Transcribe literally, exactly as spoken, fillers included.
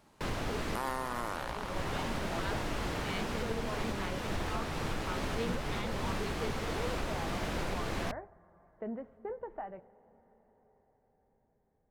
Then the sympathetic